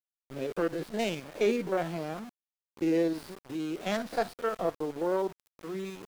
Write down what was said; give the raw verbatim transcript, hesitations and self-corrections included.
You may have heard this name. Abraham is the ancestor of the world's three